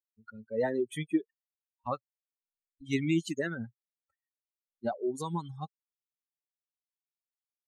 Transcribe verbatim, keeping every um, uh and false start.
kanka. Yani çünkü hak yirmi iki değil mi? Ya o zaman hak